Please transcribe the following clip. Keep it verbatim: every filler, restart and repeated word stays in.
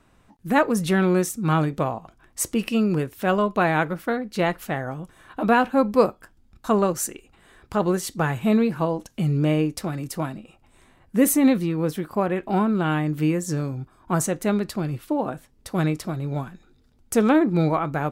That was journalist Molly Ball speaking with fellow biographer Jack Farrell about her book, Pelosi, published by Henry Holt in May twenty twenty. This interview was recorded online via Zoom on September twenty-fourth, twenty twenty-one. To learn more about